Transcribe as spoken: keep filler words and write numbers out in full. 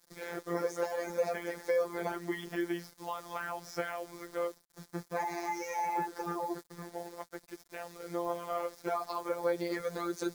Never is that exactly feel when we hear these blood loud sounds and go, hey, go, I think it's down the north, now I'm gonna wait even though it's a